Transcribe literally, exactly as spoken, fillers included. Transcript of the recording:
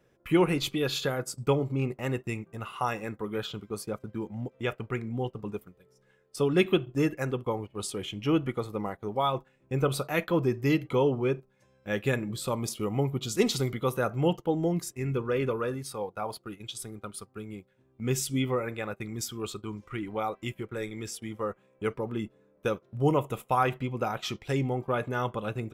Pure H P S shards don't mean anything in high-end progression because you have to do you have to bring multiple different things. So Liquid did end up going with Restoration Druid because of the Mark of the Wild. In terms of Echo, they did go with, again, we saw Mistweaver Monk, which is interesting because they had multiple monks in the raid already, so that was pretty interesting in terms of bringing Mistweaver. And again, I think Mistweavers are doing pretty well. If you're playing a Mistweaver, you're probably the one of the five people that actually play Monk right now, but I think